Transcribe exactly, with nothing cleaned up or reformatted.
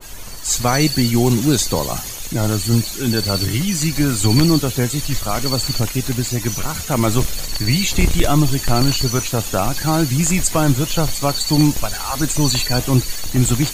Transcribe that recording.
Zwei Billionen U S-Dollar. Ja, das sind in der Tat riesige Summen und da stellt sich die Frage, was die Pakete bisher gebracht haben. Also wie steht die amerikanische Wirtschaft da, Karl? Wie sieht es beim Wirtschaftswachstum, bei der Arbeitslosigkeit und dem so wichtigen